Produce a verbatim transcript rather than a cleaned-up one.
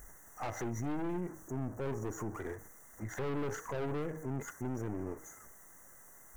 Afegiu-hi un pols de sucre i feu-les coure uns quinze minuts.